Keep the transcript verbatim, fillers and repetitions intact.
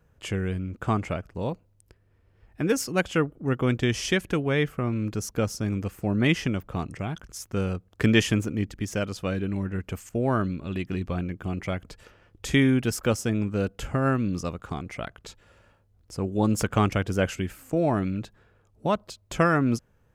in contract law. In this lecture, we're going to shift away from discussing the formation of contracts, the conditions that need to be satisfied in order to form a legally binding contract, to discussing the terms of a contract. So once a contract is actually formed, what terms